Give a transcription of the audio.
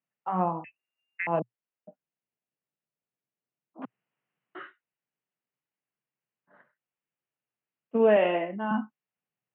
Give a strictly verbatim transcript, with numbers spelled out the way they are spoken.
아. 아.对，那